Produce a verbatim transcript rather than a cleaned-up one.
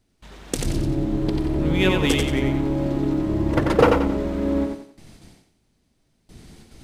We are leaving.